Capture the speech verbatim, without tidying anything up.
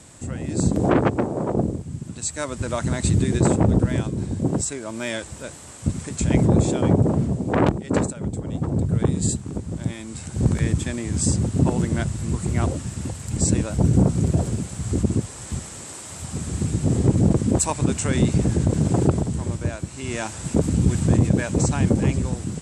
trees. I discovered that I can actually do this from the ground. You can see it on there, that pitch angle is showing yeah, just over twenty degrees, and where Jenny is holding that and looking up, you can see that. The top of the tree from about here would be about the same angle